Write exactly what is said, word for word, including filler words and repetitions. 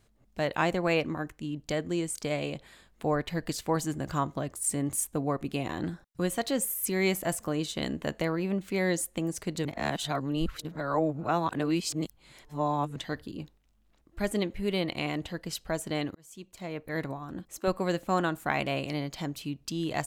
But either way, it marked the deadliest day for Turkish forces in the conflict since the war began. It was such a serious escalation that there were even fears things could involve Turkey. President Putin and Turkish President Recep Tayyip Erdogan spoke over the phone on Friday in an attempt to de-escalate